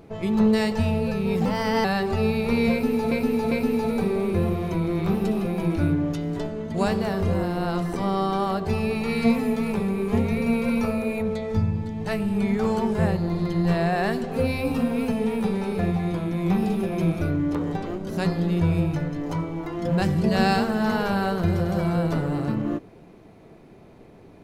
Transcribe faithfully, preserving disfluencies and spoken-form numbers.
إنني هائي ولها خادم أيها اللئيم خلني مهلا